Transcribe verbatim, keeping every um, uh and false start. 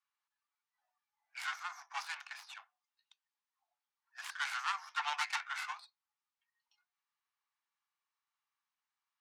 Je veux vous poser une question. Est-ce que je veux vous demander quelque chose ?